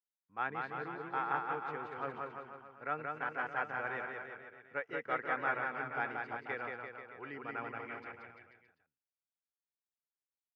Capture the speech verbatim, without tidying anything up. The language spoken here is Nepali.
मानिसहरू आआफ्नो छेउछाउ रङ साटासाट गरेर र एक अर्कामा रङ्गीन पानी छर्केर होली मनाउन हिँड्छन्।